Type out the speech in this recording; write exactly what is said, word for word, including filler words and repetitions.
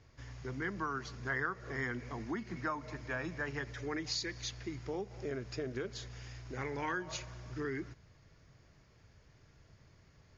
the members there, and a week ago today, they had twenty-six people in attendance, not a large group.